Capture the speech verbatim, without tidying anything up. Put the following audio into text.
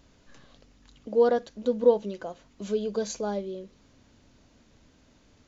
город дубровников в югославии